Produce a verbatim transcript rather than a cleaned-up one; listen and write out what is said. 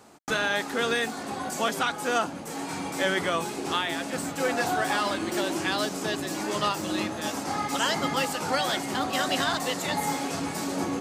Uh, Krillin, voice actor. Here we go. Hi, I'm just doing this for Alan because Alan says that you will not believe this. But I'm the voice of Krillin. Help me, help me, huh, bitches?